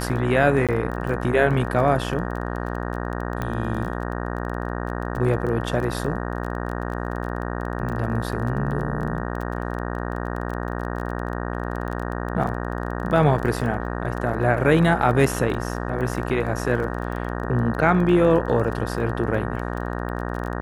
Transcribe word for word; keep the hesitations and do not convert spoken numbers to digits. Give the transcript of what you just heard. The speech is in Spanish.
posibilidad de retirar mi caballo y voy a aprovechar eso. Dame un segundo. No, vamos a presionar. Ahí está, la reina a B seis. A ver si quieres hacer un cambio o retroceder tu reina.